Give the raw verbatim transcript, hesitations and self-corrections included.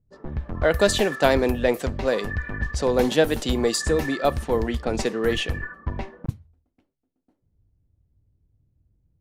are a question of time and length of play, so longevity may still be up for reconsideration.